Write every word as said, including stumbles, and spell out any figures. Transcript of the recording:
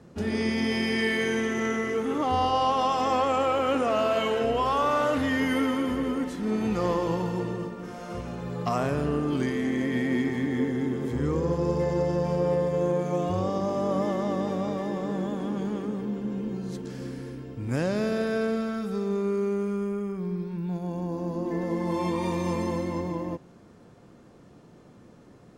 Dear heart, I want you to know I'll leave your arms nevermore.